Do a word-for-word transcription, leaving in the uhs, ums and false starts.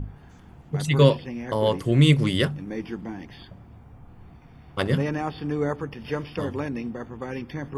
by 혹시 이거 purchasing 어 equity 도미구이야? in major banks. 아니야? They announced a new effort to jumpstart 어. lending by providing temporary